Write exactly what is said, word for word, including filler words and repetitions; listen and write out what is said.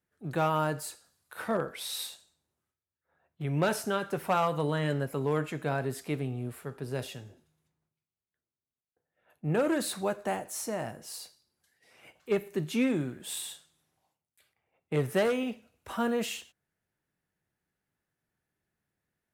God's curse. You must not defile the land that the Lord your God is giving you for possession. Notice what that says. If the Jews, if they punish